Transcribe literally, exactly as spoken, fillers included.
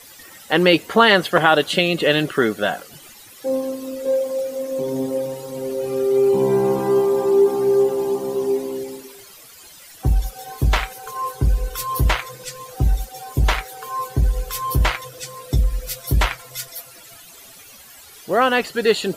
and make plans for how to change and improve that. We're on Expedition